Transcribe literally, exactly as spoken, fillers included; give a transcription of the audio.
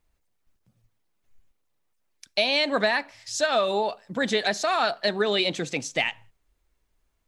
And we're back. So, Bridget, I saw a really interesting stat